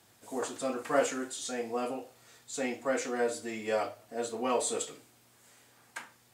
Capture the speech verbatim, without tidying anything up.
Of course, it's under pressure. It's the same level, same pressure as the uh, as the well system.